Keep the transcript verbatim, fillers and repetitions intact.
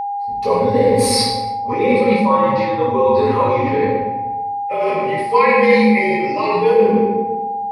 Doctor Litz, we need to be finding you in the world, and how are you doing? Um, you find me in London.